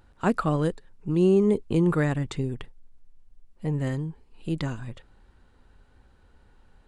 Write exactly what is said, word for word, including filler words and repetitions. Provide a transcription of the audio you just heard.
I call it mean ingratitude. And then he died.